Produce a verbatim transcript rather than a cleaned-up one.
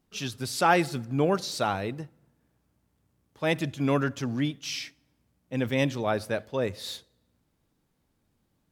is the size of Northside, planted in order to reach and evangelize that place.